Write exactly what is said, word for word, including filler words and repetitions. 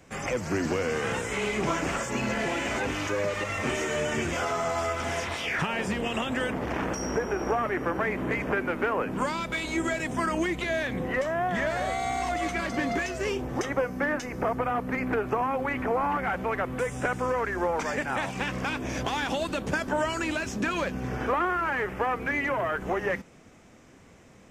everywhere. Hi, Z one hundred. This is Robbie from Ray's Pizza in the Village. Robbie, you ready for the weekend? Yeah! Yeah! You guys been busy? We've been busy pumping out pizzas all week long. I feel like a big pepperoni roll right now. All right, hold the pepperoni. Let's do it. Live from New York, where you